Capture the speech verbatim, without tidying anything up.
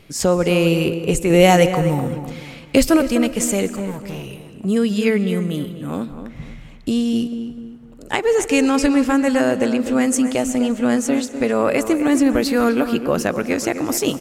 sobre esta idea de como, esto no tiene que ser como que New Year, New Me, ¿no? Y hay veces que no soy muy fan de la, del influencing que hacen influencers, pero este influencing me pareció lógico, o sea, porque, o sea, como sí,